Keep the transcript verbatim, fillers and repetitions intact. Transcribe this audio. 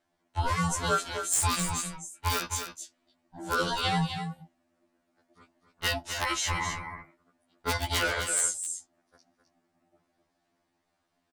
volume, and pressure of ears.